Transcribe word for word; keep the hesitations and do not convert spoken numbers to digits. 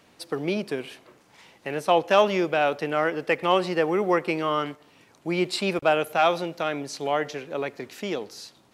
per meter. And as I'll tell you about, in our, the technology that we're working on, we achieve about a thousand times larger electric fields.